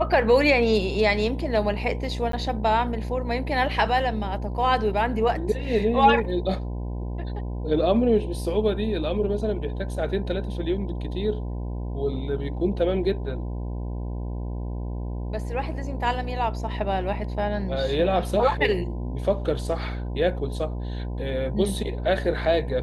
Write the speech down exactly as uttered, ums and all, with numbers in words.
فكر بقول يعني يعني يمكن لو ما لحقتش وانا شابه اعمل فورمه، يمكن الحق بقى لما اتقاعد ويبقى عندي وقت ليه ليه واعرف. ليه الامر مش بالصعوبه دي. الامر مثلا بيحتاج ساعتين ثلاثه في اليوم بالكتير، واللي بيكون تمام جدا. بس الواحد لازم يتعلم يلعب صح بقى، الواحد فعلا آه، مش يلعب صح، بروح ال... يفكر صح، ياكل صح. آه، مم. بصي اخر حاجه